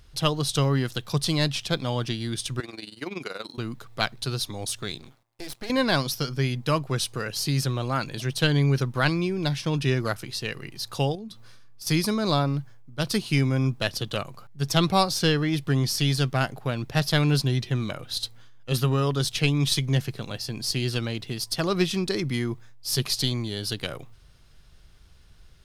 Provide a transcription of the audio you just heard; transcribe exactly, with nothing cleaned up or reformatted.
tell the story of the cutting-edge technology used to bring the younger Luke back to the small screen. It's been announced that the dog whisperer Cesar Millan is returning with a brand new National Geographic series called Cesar Millan, Better Human, Better Dog. The ten-part series brings Cesar back when pet owners need him most, as the world has changed significantly since Cesar made his television debut sixteen years ago.